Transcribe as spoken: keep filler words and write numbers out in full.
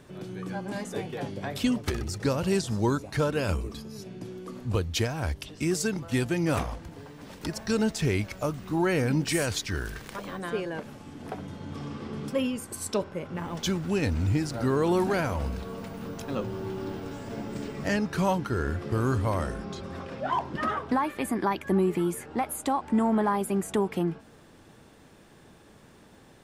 Cupid's got his work cut out. But Jack isn't giving up. It's gonna take a grand gesture Please stop it now. to win his girl around. Hello. And conquer her heart. Life isn't like the movies. Let's stop normalizing stalking.